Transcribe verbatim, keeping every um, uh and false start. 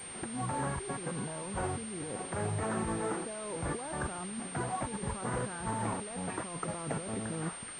didn't know he needed. So welcome to the podcast Let's Talk About Verticals.